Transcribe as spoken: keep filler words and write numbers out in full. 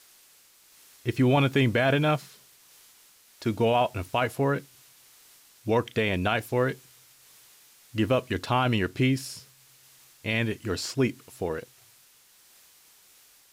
If you want a thing bad enough to go out and fight for it, work day and night for it, give up your time and your peace and your sleep for it.